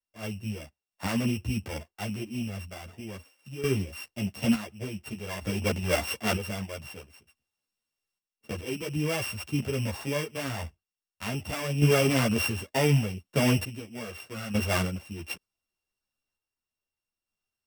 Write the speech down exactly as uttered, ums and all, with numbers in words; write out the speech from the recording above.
idea how many people I get emails about who are furious and cannot wait to get off A W S, Amazon Web Services. So if A W S is keeping them afloat now, I'm telling you right now, this is only going to get worse for Amazon in the future.